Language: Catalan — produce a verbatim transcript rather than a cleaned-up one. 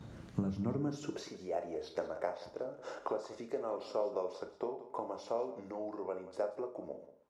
Les normes subsidiàries de Macastre classifiquen el sòl del sector com a sòl no urbanitzable comú.